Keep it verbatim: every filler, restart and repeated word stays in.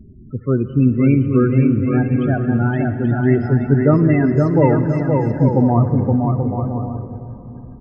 For the King James Version, Matthew chapter nine, verse three, it says, "The dumb man spoke, people marvel, people marvel, marvel."